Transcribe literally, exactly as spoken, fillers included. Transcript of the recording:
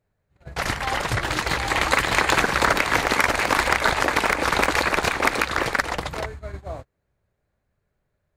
Very, very well.